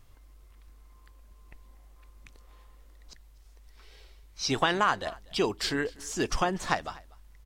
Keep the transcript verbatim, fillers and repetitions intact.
喜欢辣的就吃四川菜吧。